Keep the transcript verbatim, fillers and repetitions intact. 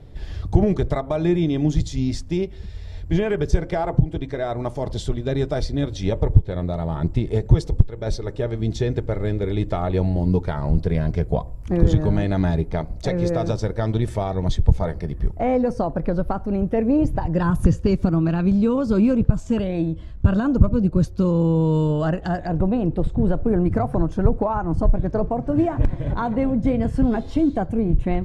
Comunque tra ballerini e musicisti bisognerebbe cercare appunto di creare una forte solidarietà e sinergia per poter andare avanti, e questa potrebbe essere la chiave vincente per rendere l'Italia un mondo country anche qua, è così come in America. C'è chi sta già cercando di farlo, ma si può fare anche di più. Eh lo so, perché ho già fatto un'intervista, grazie Stefano, meraviglioso. Io ripasserei parlando proprio di questo ar argomento, scusa, poi il microfono ce l'ho qua, non so perché te lo porto via, ad Eugenia. Sono una centatrice